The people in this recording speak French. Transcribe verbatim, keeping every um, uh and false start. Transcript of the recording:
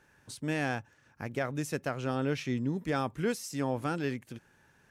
On se met à, à garder cet argent-là chez nous. Puis en plus, si on vend de l'électricité